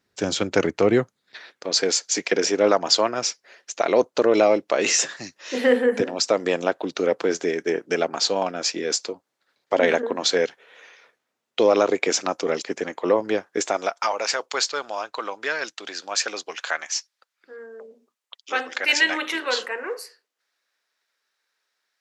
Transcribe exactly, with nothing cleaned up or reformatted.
extenso en territorio. Entonces, si quieres ir al Amazonas, está al otro lado del país. Tenemos también la cultura pues de, de, del Amazonas y esto para ir a conocer toda la riqueza natural que tiene Colombia. Están la, ahora se ha puesto de moda en Colombia el turismo hacia los volcanes. Los volcanes ¿Tienen inactivos. Muchos volcanes?